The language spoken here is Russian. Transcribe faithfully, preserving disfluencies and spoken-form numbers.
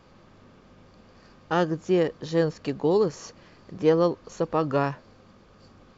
а где женский голос делал сапога